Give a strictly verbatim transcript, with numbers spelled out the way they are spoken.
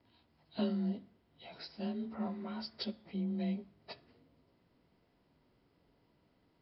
An example must be made.